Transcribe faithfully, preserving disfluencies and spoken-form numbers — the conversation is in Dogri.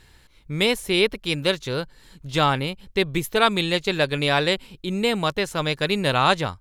में सेह्‌त केंदर च जाने ते बिस्तरा मिलने च लग्गने आह्‌ले इन्ने मते समें करी नराज आं।